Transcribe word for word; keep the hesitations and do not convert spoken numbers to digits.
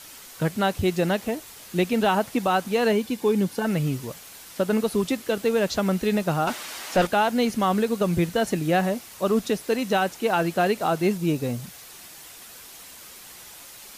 घटना खेदजनक है, लेकिन राहत की बात यह रही कि कोई नुकसान नहीं हुआ। सदन को सूचित करते हुए रक्षा मंत्री ने कहा, सरकार ने इस मामले को गंभीरता से लिया है और उच्च स्तरीय जांच के आधिकारिक आदेश दिए गए हैं।